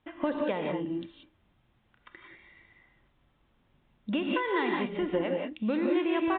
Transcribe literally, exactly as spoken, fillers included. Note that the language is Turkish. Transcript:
Hoş geldiniz. Geçenlerde size bölümleri yaparken